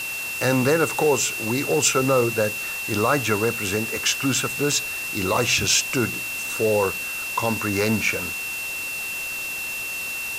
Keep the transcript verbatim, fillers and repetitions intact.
And then, of course, we also know that Elijah represents exclusiveness. Elisha stood for comprehension.